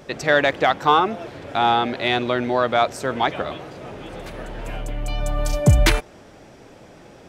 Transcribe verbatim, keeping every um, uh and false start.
at Teradek dot com um, and learn more about ServeMicro.